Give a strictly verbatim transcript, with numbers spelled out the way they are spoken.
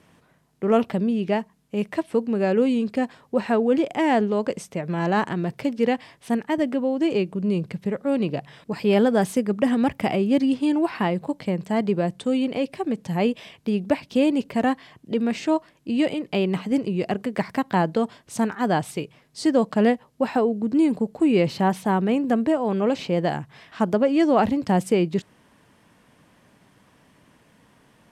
dhulalka miyiga ee ka fog magaalooyinka waxaa weli aad looga isticmaalaa ama ka jira sancada gabowday ee gudniinka fircooniga. waxyeeladaasi gabdhaha marka ay yar yihiin waxa ay ku keentaa dhibaatooyin ay ka mid tahay dhiigbax keeni kara dhimasho iyo in ay naxdin iyo argagax ka qaado sancadaasi. sidoo kale waxa uu gudniinku ku yeeshaa saameyn dambe oo nolosheeda ah. haddaba iyadoo arrintaasi ay jirto